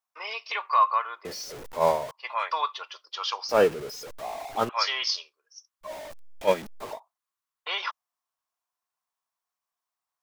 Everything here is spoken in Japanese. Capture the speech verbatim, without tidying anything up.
免疫力上がるですとか、血糖値をちょっと上昇させるですとか、アンチエイジングですとか、はい、栄養